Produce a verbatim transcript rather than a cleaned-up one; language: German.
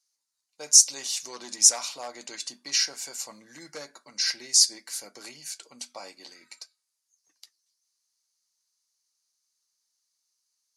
Letztlich wurde die Sachlage durch die Bischöfe von Lübeck und Schleswig verbrieft und beigelegt.